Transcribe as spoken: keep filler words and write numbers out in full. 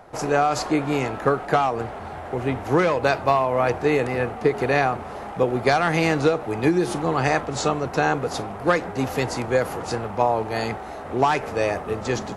To the Husky again, Kirk Collins. Of course, he drilled that ball right there, and he had to pick it out. But we got our hands up. We knew this was going to happen some of the time, but some great defensive efforts in the ball game like that, and just to